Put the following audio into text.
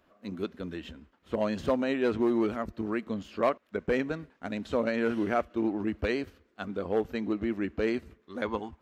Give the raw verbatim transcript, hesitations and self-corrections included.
in good condition. So in some areas we will have to reconstruct the pavement, and in some areas we have to repave, and the whole thing will be repaved, level,